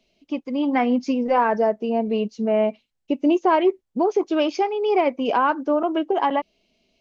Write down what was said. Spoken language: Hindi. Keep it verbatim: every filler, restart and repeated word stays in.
कितनी नई चीजें आ जाती हैं बीच में, कितनी सारी वो सिचुएशन ही नहीं रहती, आप दोनों बिल्कुल अलग